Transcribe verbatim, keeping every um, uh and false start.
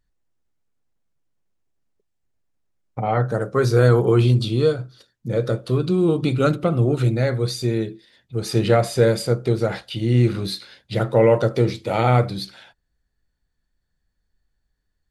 Ah, cara, pois é, hoje em dia, né, tá tudo migrando para nuvem, né? Você, você já acessa teus arquivos, já coloca teus dados.